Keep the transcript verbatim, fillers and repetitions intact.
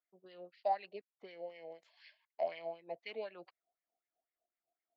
و وبالفعل جِبت آآ material وك